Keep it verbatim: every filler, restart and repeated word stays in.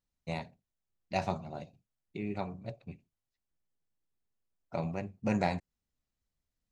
Dạ, đa phần là vậy chứ không ít. Còn bên bên bạn